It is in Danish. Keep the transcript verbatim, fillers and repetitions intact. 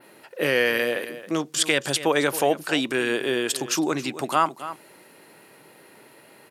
Øh, nu skal jeg passe på ikke at foregribe øh, strukturen i dit program.